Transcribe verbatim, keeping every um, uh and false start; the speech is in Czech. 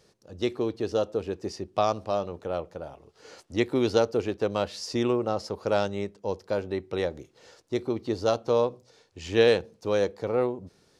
A děkuji ti za to, že ty jsi pán pánů, král králu. Děkuji za to, že ty máš sílu nás ochránit od každé pliagy. Děkuji ti za to, že tvoje krv